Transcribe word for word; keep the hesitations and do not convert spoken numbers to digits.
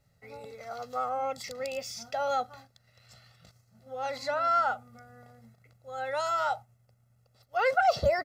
Yeah, Marjorie, stop. What's up? What up? Why is my hair